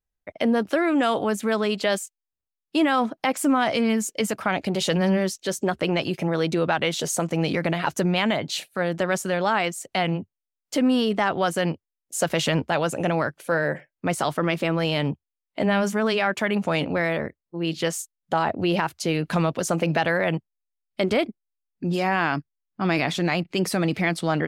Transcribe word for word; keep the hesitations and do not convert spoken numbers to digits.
And the through note was really just, you know, eczema is is a chronic condition, and there's just nothing that you can really do about it. It's just something that you're going to have to manage for the rest of their lives. And to me, that wasn't sufficient. That wasn't going to work for myself or my family. And and that was really our turning point, where we just thought we have to come up with something better, and and did. Yeah. Oh my gosh. And I think so many parents will under,